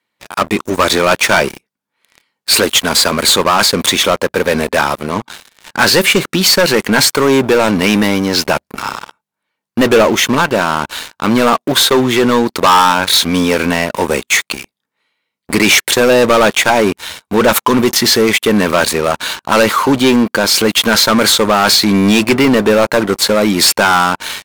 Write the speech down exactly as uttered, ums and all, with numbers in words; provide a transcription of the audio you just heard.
aby uvařila čaj. Slečna Summersová sem přišla teprve nedávno a ze všech písařek na stroji byla nejméně zdatná. Nebyla už mladá a měla usouženou tvář mírné ovečky. Když přelévala čaj, voda v konvici se ještě nevařila, ale chudinka slečna Summersová si nikdy nebyla tak docela jistá,